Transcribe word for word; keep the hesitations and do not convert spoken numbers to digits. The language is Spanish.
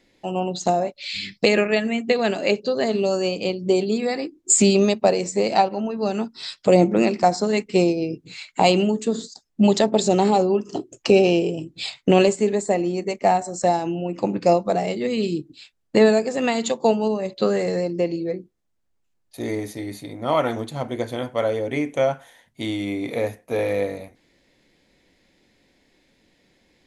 uno no sabe. Pero realmente, bueno, esto de lo del delivery sí me parece algo muy bueno. Por ejemplo, en el caso de que hay muchos, muchas personas adultas que no les sirve salir de casa, o sea, muy complicado para ellos y de verdad que se me ha hecho cómodo esto de- del delivery. Sí, sí, sí. No, bueno, hay muchas aplicaciones para ahí ahorita y este...